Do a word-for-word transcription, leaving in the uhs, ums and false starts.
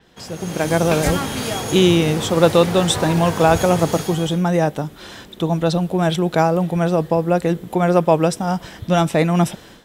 De comprar Cardedeu i sobretot doncs, tenir molt clar que la repercussió és immediata. Tu compres a un comerç local, un comerç del poble, aquell comerç del poble està donant feina a una família.